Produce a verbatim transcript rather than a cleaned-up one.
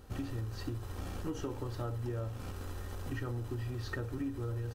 tutti i sensi, non so cosa abbia, diciamo così, scaturito la mia